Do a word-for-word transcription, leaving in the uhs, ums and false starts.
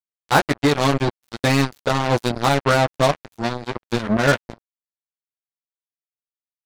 I could get on with sedan styles and highbrow talk as long as it was in America.